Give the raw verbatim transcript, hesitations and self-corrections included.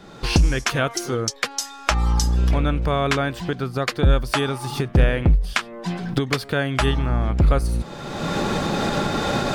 Eine Kerze. Und ein paar Lines später sagte er, was jeder sich hier denkt. Du bist kein Gegner, krass.